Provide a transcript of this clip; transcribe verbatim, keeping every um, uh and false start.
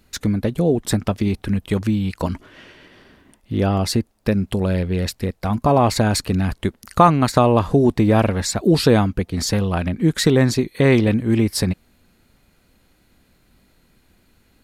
kaksikymmentä joutsenta viihtynyt jo viikon. Ja sitten tulee viesti, että on kalasääski nähty Kangasalla Huutijärvessä useampikin sellainen. Yksi lensi eilen ylitseni.